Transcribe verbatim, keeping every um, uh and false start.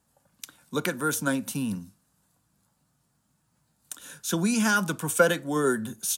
Look at verse nineteen. So we have the prophetic word